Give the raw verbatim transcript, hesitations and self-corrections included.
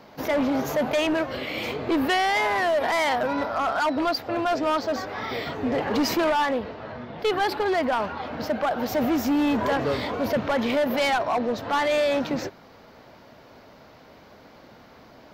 sete de setembro e ver é, algumas primas nossas desfilarem. Tem várias coisas legais. Você, pode, você visita, você pode rever alguns parentes.